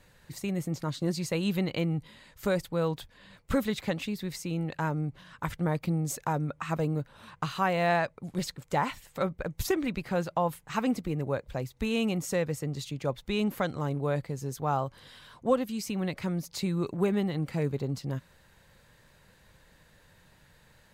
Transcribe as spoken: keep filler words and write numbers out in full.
We've seen this internationally, as you say, even in first world privileged countries. We've seen um, African Americans um, having a higher risk of death for, uh, simply because of having to be in the workplace, being in service industry jobs, being frontline workers as well. What have you seen when it comes to women and COVID internationally?